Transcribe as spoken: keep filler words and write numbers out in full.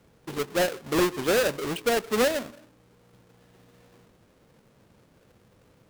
If that belief is there, but respect for them.